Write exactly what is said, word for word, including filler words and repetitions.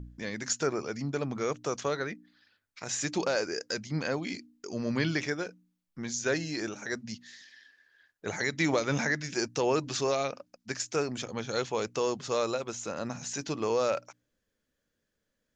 يعني ديكستر القديم ده لما جربت اتفرج عليه حسيته أ- قديم قوي وممل كده، مش زي الحاجات دي. الحاجات دي وبعدين الحاجات دي اتطورت بسرعة. ديكستر مش مش عارف هو هيتطور بسرعة ولا لا، بس انا حسيته اللي هو